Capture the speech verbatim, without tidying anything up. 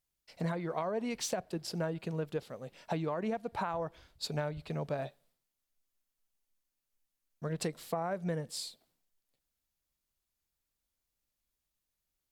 And how you're already accepted, so now you can live differently. How you already have the power, so now you can obey. We're going to take five minutes